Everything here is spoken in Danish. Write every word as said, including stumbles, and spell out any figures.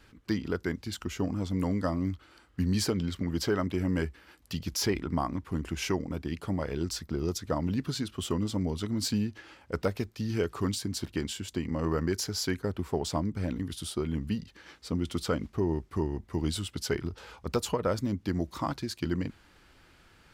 del af den diskussion her, som nogle gange vi misser en lille smule. Vi taler om det her med digital mangel på inklusion, at det ikke kommer alle til glæde og til gavn. Men lige præcis på sundhedsområdet, så kan man sige, at der kan de her kunstig intelligenssystemer jo være med til at sikre, at du får samme behandling, hvis du sidder i Lemvig, som hvis du tager ind på, på, på Rigshospitalet. Og der tror jeg, der er sådan en demokratisk element.